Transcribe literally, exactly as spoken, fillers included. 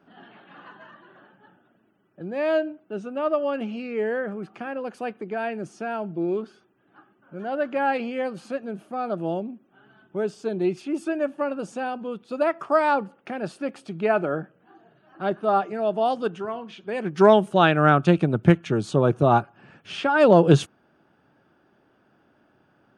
And then there's another one here who kind of looks like the guy in the sound booth. Another guy here sitting in front of him. Where's Cindy? She's sitting in front of the sound booth. So that crowd kind of sticks together. I thought, you know, of all the drones, they had a drone flying around taking the pictures. So I thought, Shiloh is